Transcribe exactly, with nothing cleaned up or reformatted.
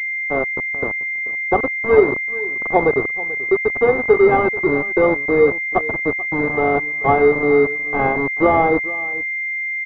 Number three, comedy. It's a game that reality is filled with substance of humour, irony, and drive.